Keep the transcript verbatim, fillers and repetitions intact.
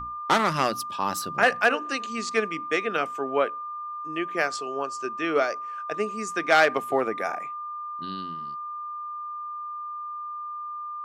I don't know how it's possible. I, I don't think he's going to be big enough for what Newcastle wants to do. I, I think he's the guy before the guy. Mm.